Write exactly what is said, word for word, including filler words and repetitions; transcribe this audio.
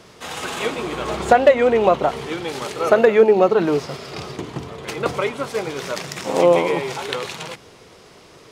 Sunday evening ಮಾತ್ರ Sunday evening ಮಾತ್ರ leave sir. ಇನ್ನು ಪ್ರೈಸಸ್ ಏನಿದೆ ಸರ್?